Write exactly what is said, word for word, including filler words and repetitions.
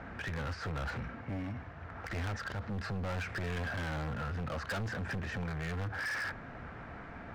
Prägeres zulassen. Mhm. Die Herzklappen zum Beispiel äh, sind aus ganz empfindlichem Gewebe.